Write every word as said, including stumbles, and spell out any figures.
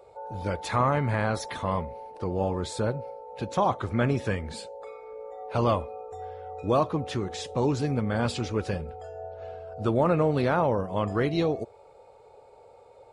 The time has come, the walrus said, to talk of many things. Hello. Welcome to Exposing the Masters Within, the one and only hour on radio